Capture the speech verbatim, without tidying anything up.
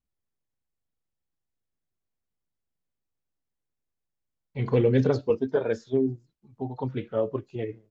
En Colombia el transporte terrestre es un poco complicado porque